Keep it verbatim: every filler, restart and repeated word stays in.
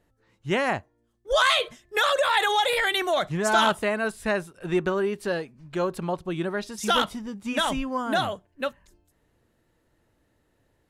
Yeah. What? No, no, I don't want to hear anymore. You know Stop. how Thanos has the ability to go to multiple universes? Stop. He went to the D C no, one. No, no.